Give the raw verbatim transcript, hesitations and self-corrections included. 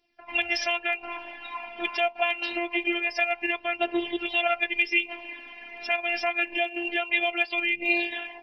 Menyesalkan ucapan Rocky Gerung yang sangat tidak pantas untuk seorang akademisi. Sangat menyesalkan jam jam lima belas sore ini.